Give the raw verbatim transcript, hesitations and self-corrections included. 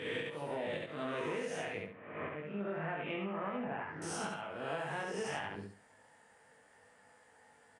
えっと、uh, wait a second. I think I have any wrong there. No, uh, how does it happen?